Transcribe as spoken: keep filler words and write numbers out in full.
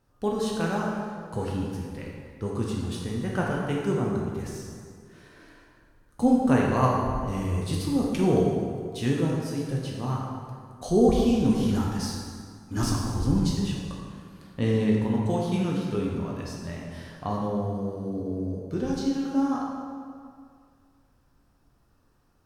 ポルシェからコーヒーについて独自の視点で語っていく番組です。今回は、えー、実は今日じゅうがつついたちはコーヒーの日なんです。皆さんご存知でしょうか。えー、このコーヒーの日というのはですね、あのー、ブラジルが